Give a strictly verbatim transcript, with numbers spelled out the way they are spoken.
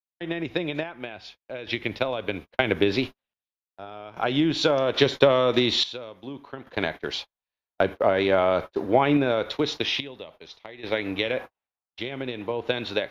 anything in that mess. As you can tell, I've been kind of busy. Uh, I use uh, just uh, these uh, blue crimp connectors. I, I uh, wind the, twist the shield up as tight as I can get it, jam it in both ends of that